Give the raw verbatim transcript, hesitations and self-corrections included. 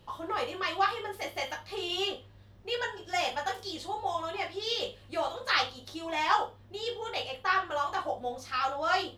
เขาหน่อยได้ไหมว่าให้มันเสร็จเสร็จสักทีนี่มันเลทมาตั้งกี่ชั่วโมงแล้วเนี่ยพี่โยต้องจ่ายกี่คิวแล้วนี่พูดเด็กเอ็กซ์ต้ามาร้องแต่หกโมงเช้าเลย